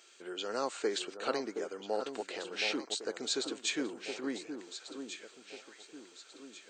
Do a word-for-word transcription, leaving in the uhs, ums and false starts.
Editors are now faced with cutting together multiple camera shoots that consist of two, three,